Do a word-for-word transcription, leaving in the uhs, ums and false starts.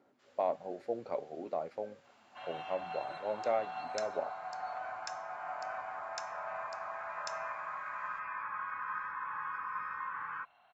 八號風球好大風，紅磡華安街而家滑。